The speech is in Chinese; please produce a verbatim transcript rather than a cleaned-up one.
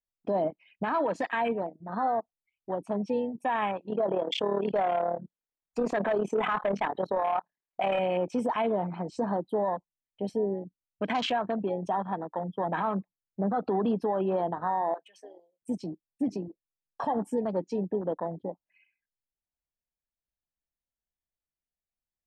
对，然后我是 I 人，然后我曾经在一个脸书一个精神科医师他分享就说，诶，其实 I 人很适合做就是不太需要跟别人交谈的工作，然后能够独立作业，然后就是自己自己控制那个进度的工作。